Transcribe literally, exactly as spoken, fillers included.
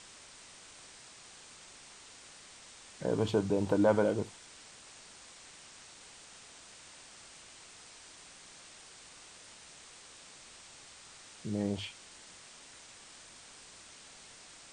يا باشا ده انت اللعبة لعبتك. ماشي.